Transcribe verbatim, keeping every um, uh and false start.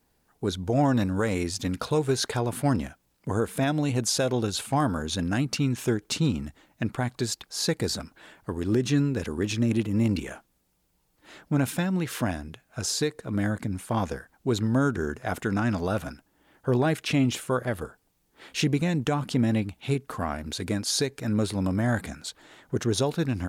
was born and raised in Clovis, California, where her family had settled as farmers in nineteen thirteen and practiced Sikhism, a religion that originated in India. When a family friend, a Sikh American father, was murdered after nine eleven, her life changed forever. She began documenting hate crimes against Sikh and Muslim Americans, which resulted in her